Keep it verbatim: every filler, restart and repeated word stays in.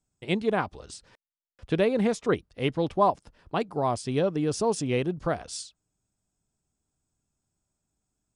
Indianapolis. Today in History, April twelfth. Mike Gracia, The Associated Press.